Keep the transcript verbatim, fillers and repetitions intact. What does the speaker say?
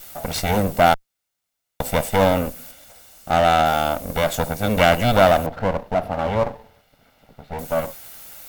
presidenta asociación a la, de Asociación de Ayuda a la Mujer Plaza Mayor, presidenta